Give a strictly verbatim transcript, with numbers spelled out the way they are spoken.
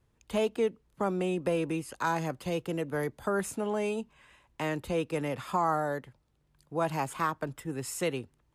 Take it from me, babies. I have taken it very personally and taken it hard, what has happened to the city.